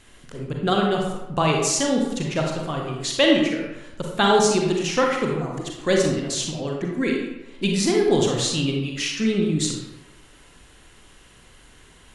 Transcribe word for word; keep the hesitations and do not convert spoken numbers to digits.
But not enough by itself to justify the expenditure. The fallacy of the destruction of wealth is present in a smaller degree. Examples are seen in the extreme use of